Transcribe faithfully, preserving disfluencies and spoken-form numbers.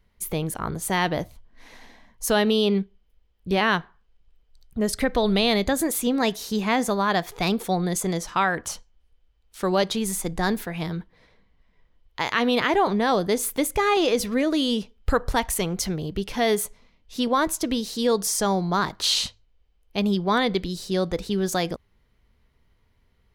things on the Sabbath. So, I mean, yeah, this crippled man, it doesn't seem like he has a lot of thankfulness in his heart for what Jesus had done for him. I, I mean, I don't know. This, this guy is really perplexing to me because he wants to be healed so much. And he wanted to be healed that he was like,